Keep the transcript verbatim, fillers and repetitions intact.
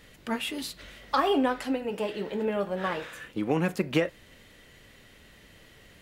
brushes? I am not coming to get you in the middle of the night. You won't have to get...